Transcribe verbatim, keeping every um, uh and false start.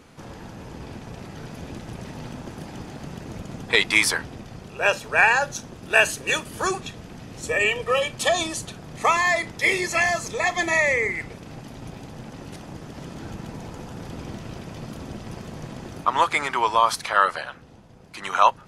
Hey, Deezer. Less rads, less mute fruit, same great taste. Try Deezer's lemonade. I'm looking into a lost caravan. Can you help?